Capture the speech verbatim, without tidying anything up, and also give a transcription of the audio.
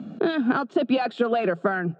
Eh, I'll tip you extra later, Fern.